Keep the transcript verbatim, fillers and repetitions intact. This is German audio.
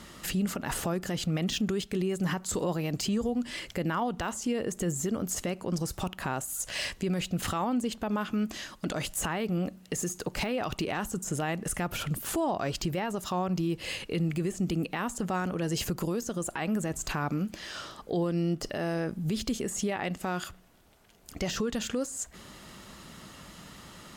Vielen von erfolgreichen Menschen durchgelesen hat zur Orientierung. Genau das hier ist der Sinn und Zweck unseres Podcasts. Wir möchten Frauen sichtbar machen und euch zeigen, es ist okay, auch die Erste zu sein. Es gab schon vor euch diverse Frauen, die in gewissen Dingen Erste waren oder sich für Größeres eingesetzt haben. Und äh, wichtig ist hier einfach der Schulterschluss.